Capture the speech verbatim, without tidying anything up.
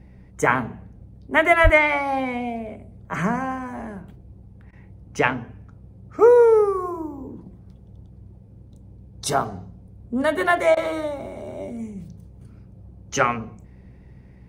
じゃん。なでなでー。あはー。じゃん。ふー。じゃん。なでなでー。じゃん。